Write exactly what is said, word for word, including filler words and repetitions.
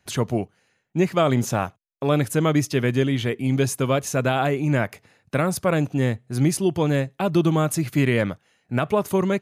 shopu. Nechválim sa, len chcem, aby ste vedeli, že investovať sa dá aj inak. Transparentne, zmysluplne a do domácich firiem. Na platforme,